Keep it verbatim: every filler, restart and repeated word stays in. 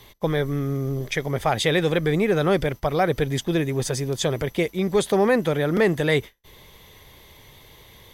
come, cioè, come fare, cioè lei dovrebbe venire da noi per parlare, per discutere di questa situazione, perché in questo momento realmente lei